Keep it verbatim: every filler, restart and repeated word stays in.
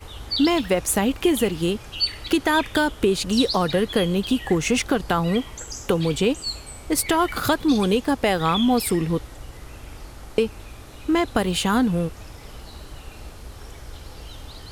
میں web site کے ذریعے کتاب کا پیشگی آرڈر کرنے کی کوشش کرتا ہوں تو مجھے اسٹاک ختم ہونے کا پیغام موصول ہوتا ہے۔ میں پریشان ہوں۔